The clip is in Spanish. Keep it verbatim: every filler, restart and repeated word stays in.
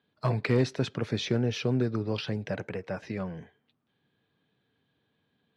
Aunque estas profesiones son de dudosa interpretación.